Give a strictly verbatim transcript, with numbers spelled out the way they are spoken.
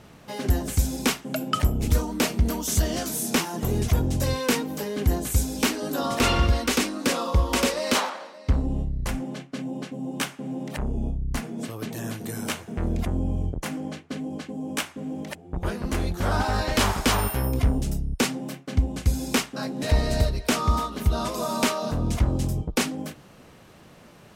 It don't make no sense. You know and you know it. Slow it down, girl. When we cry, magnetic on the floor.